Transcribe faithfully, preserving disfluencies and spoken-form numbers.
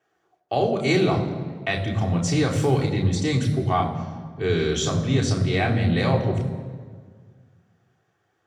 Og eller at du kommer til at få et investeringsprogram, øh, som bliver, som det er, med en lavere profil.